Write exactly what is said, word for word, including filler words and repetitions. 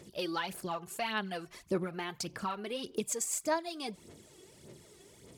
a lifelong fan of the romantic comedy, it's a stunning and